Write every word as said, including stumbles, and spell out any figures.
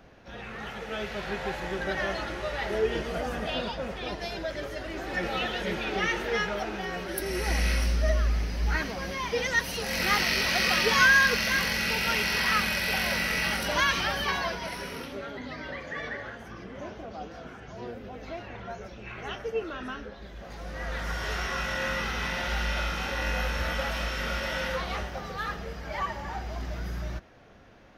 Grazie mamma.